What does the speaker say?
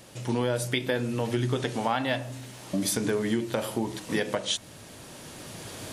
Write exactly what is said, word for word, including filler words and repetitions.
Ponuja spet eno veliko tekmovanje. Mislim, da v Utahu je pač